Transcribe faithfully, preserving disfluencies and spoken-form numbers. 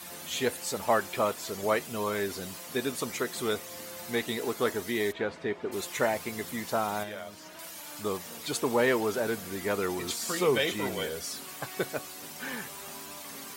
shifts and hard cuts and white noise, and they did some tricks with making it look like a V H S tape that was tracking a few times. Yeah. The just the way it was edited together was so genius.